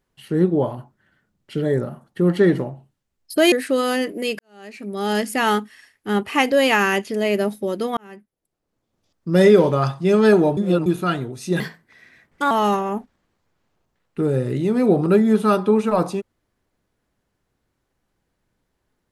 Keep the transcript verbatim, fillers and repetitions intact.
水果之类的，就是这种。所以说那个什么像嗯、呃派对啊之类的活动啊。没有的，因为我们预预算有限。哦，对，因为我们的预算都是要经